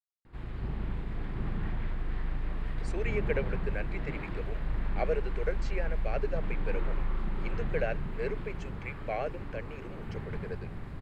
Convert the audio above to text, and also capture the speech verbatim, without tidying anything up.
சூரிய கடவுளுக்கு நன்றி தெரிவிக்கவும் அவரது தொடர்ச்சியான பாதுகாப்பை பெறவும் இந்துக்களால் நெருப்பை சுற்றி பாலும் தண்ணீரும் ஊற்றப்படுகிறது.